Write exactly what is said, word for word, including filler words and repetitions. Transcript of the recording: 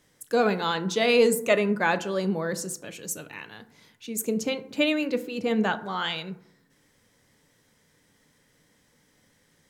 Going on, Jay is getting gradually more suspicious of Anna. She's continu- continuing to feed him that line.